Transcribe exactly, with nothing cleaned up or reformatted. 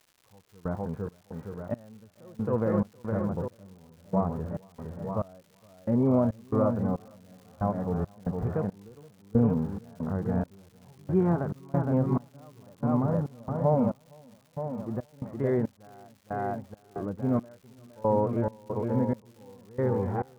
culture references, and the show is still very much accessible to anyone who watches it. But anyone who grew up in a household with pick up little things are gonna, yeah, that reminds me of my childhood. My home, home, that experience that Latino American people, immigrant people rarely have.